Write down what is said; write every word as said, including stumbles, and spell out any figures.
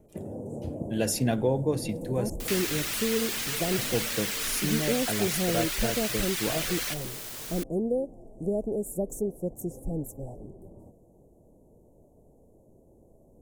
La sinagogo situas kun Erzähl proksime al la strata trotuaro. Am Ende werden es sechsundvierzig Fans werden.